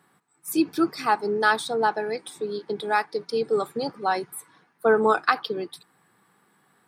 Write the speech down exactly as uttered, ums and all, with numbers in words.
See Brookhaven National Laboratory Interactive Table of Nuclides for a more accurate view.